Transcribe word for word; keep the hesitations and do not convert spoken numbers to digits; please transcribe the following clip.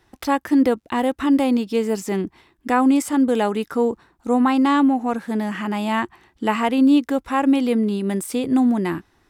बाथ्रा खोन्दोब आरो फान्दायनि गेजेरजों गावनि सानबोलावरिखौ रमायना महर होनो हानाया लाहारीनि गोफार मेलेमनि मोनसे नमुना।